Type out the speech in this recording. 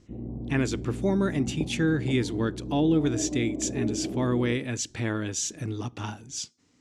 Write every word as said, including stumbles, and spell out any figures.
And as a performer and teacher, he has worked all over the States and as far away as Paris and La Paz.